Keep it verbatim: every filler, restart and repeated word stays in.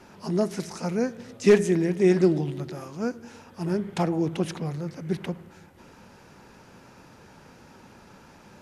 Андан сырткары жер жерлерде элдин колунда дагы, анан торговый точкаларда да бир топ